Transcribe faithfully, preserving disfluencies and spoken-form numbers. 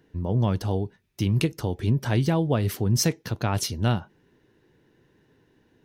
唔好外套，點擊圖片睇優惠款式及價錢啦